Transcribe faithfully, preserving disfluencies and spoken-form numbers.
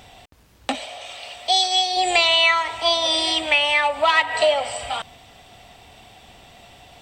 Email, email, what else?